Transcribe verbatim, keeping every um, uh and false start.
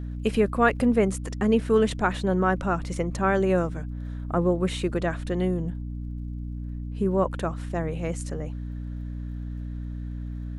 If you're quite convinced that any foolish passion on my part is entirely over, I will wish you good afternoon." He walked off very hastily.